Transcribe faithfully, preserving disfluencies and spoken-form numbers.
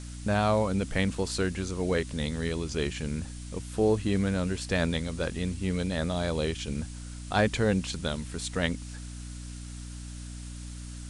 Now, in the painful surges of awakening realization, of full human understanding of that inhuman annihilation, I turned to them for strength.